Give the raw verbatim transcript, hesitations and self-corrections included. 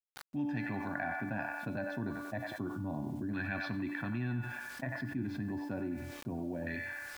we'll take over after that. So that's sort of expert mode. We're going to have somebody come in, execute a single study, go away.